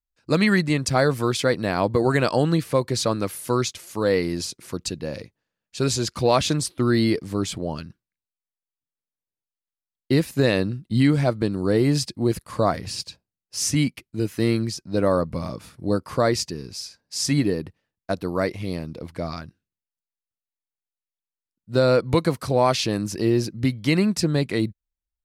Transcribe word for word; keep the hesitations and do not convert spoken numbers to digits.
Let me read the entire verse right now, but we're going to only focus on the first phrase for today. So this is Colossians three, verse one. If then you have been raised with Christ, seek the things that are above, where Christ is, seated at the right hand of God. The book of Colossians is beginning to make a